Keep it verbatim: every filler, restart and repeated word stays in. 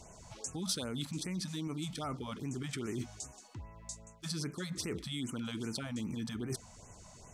Also, you can change the name of each artboard individually. This is a great tip to use when logo designing in Adobe Illustrator.